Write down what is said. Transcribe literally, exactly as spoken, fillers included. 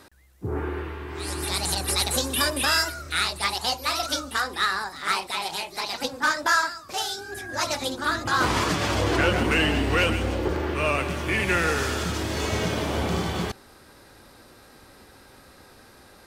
Got a head like a ping pong ball. I've got a head like a ping pong ball. I've got a head like a ping pong ball. Ping like a ping pong ball. Ending with the Keener.